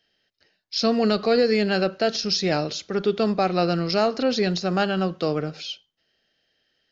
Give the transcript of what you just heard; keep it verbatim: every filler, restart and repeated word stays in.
Som una colla d'inadaptats socials, però tothom parla de nosaltres i ens demanen autògrafs.